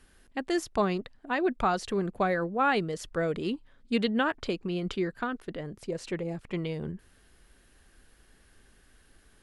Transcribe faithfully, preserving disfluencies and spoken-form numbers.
At this point, I would pause to inquire why, Miss Brodie, you did not take me into your confidence yesterday afternoon.